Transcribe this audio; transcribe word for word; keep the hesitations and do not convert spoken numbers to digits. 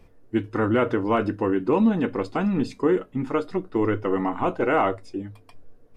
Відправляти владі повідомлення про стан міської інфраструктури та вимагати реакції.